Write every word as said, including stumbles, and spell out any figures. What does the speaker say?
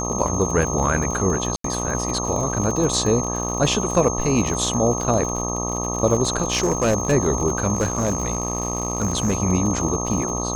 A bottle of red wine encourages these fancies, Clark, and I dare say I should have thought a page of small type, but I was cut short by a beggar who had come behind me and was making the usual appeals.